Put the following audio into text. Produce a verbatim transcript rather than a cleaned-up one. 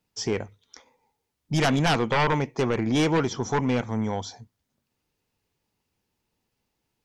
sera. Di laminato d'oro metteva in rilievo le sue forme armoniose.